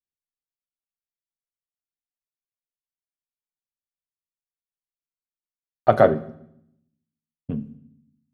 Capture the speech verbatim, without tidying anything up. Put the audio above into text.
明るい。うん。